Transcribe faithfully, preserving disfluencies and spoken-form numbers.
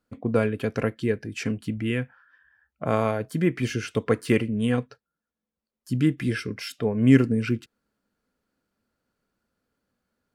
куда летят ракеты, чем тебе. А, тебе пишут, что потерь нет. Тебе пишут, что мирный житель